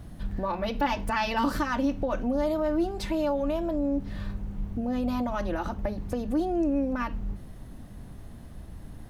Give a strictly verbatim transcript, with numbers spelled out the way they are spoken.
หมอไม่แปลกใจแล้วค่ะที่ปวดเมื่อยทำไมวิ่งเทรลเนี่ยมันเมื่อยแน่นอนอยู่แล้วค่ะไปไปวิ่งมา